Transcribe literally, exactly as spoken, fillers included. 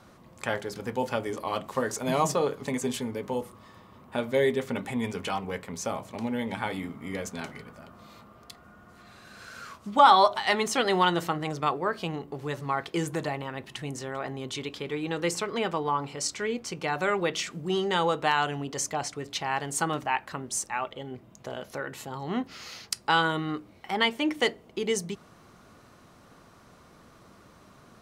characters, but they both have these odd quirks. And I also think it's interesting that they both have very different opinions of John Wick himself. And I'm wondering how you, you guys navigated that. Well, I mean, certainly one of the fun things about working with Mark is the dynamic between Zero and the Adjudicator. You know, they certainly have a long history together, which we know about and we discussed with Chad, and some of that comes out in the third film. Um, and I think that it is because